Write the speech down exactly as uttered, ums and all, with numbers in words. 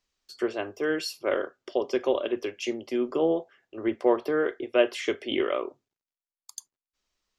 Presenters were political editor Jim Dougal and reporter Yvette Shapiro.